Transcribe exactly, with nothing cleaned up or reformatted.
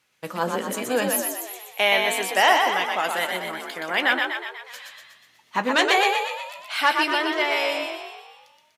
My closet in Saint Louis. And this is Beth in my closet in North Carolina. Happy Monday! Happy Monday!